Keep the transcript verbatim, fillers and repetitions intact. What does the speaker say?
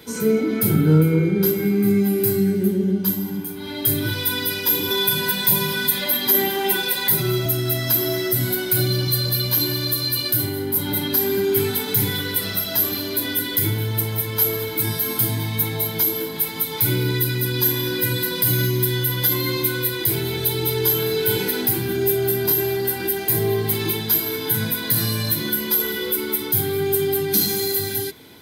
sẽ lời